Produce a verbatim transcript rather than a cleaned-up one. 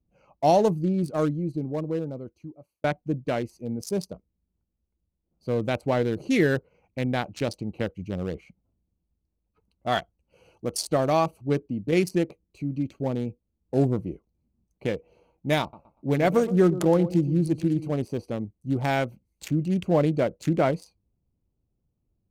All of these are used in one way or another to affect the dice in the system. So that's why they're here and not just in character generation. All right, let's start off with the basic two D twenty overview. Okay, now, whenever you're going to use a two D twenty system, you have two D twenty, two dice,